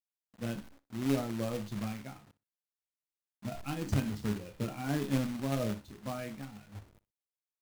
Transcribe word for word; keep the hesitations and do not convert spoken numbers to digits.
that we are loved by God. But I tend to forget that I am loved by God.